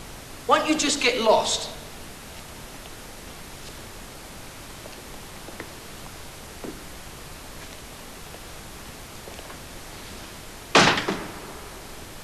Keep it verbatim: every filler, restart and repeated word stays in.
Why don't you just get lost?